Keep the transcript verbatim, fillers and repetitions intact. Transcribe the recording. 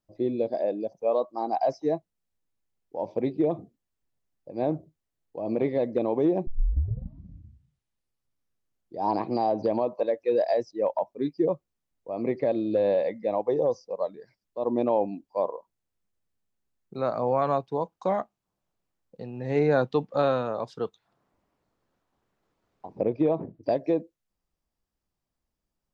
في ال- الاختيارات معانا اسيا وافريقيا، تمام، وامريكا الجنوبيه. يعني احنا زي ما قلت لك كده اسيا وافريقيا وامريكا ال- الجنوبيه واستراليا، اختار منهم قاره. لا، هو انا اتوقع ان هي هتبقى افريقيا. افريقيا متاكد؟